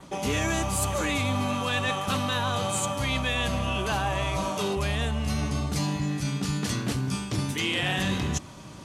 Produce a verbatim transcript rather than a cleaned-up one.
Hear it scream when it come out screaming like the wind. The end.